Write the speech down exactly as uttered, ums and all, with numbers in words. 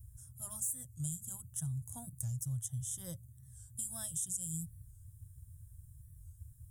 俄罗斯没有掌控该座城市。另外，世界银